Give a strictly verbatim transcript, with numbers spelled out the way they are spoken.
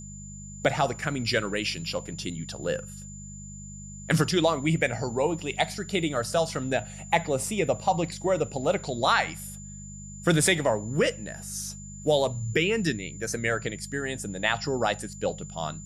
but how the coming generation shall continue to live. And for too long, we have been heroically extricating ourselves from the ecclesia, the public square, the political life, for the sake of our witness, while abandoning this American experience and the natural rights it's built upon